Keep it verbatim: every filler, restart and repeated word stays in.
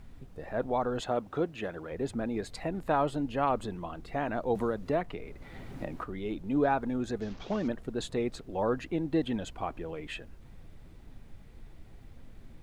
The Headwaters Hub could generate as many as ten thousand jobs in Montana over a decade and create new avenues of employment for the state's large indigenous population.